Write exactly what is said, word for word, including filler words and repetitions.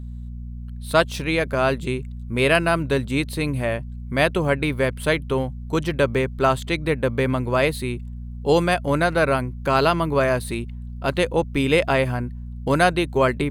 ਸਤਿ ਸ਼੍ਰੀ ਅਕਾਲ ਜੀ, ਮੇਰਾ ਨਾਮ ਦਲਜੀਤ ਸਿੰਘ ਹੈ। ਮੈਂ ਤੁਹਾਡੀ ਵੈੱਬਸਾਈਟ ਤੋਂ ਕੁਝ ਡੱਬੇ ਪਲਾਸਟਿਕ ਦੇ ਡੱਬੇ ਮੰਗਵਾਏ ਸੀ। ਉਹ ਮੈਂ ਉਹਨਾਂ ਦਾ ਰੰਗ ਕਾਲਾ ਮੰਗਵਾਇਆ ਸੀ ਅਤੇ ਉਹ ਪੀਲੇ ਆਏ ਹਨ। ਉਹਨਾਂ ਦੀ ਕੁਆਲਿਟੀ